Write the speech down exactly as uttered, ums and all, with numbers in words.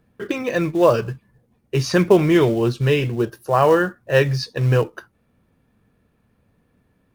dripping and blood, a simple meal was made with flour, eggs, and milk.